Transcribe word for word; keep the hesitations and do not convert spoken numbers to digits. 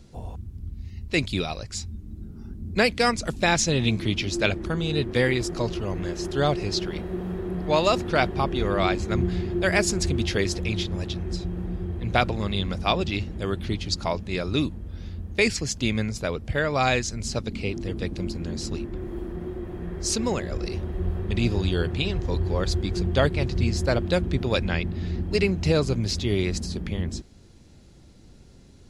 Thank you, Alex. Night gaunts are fascinating creatures that have permeated various cultural myths throughout history. While Lovecraft popularized them, their essence can be traced to ancient legends. In Babylonian mythology, there were creatures called the Alu, faceless demons that would paralyze and suffocate their victims in their sleep. Similarly, medieval European folklore speaks of dark entities that abduct people at night, leading to tales of mysterious disappearances.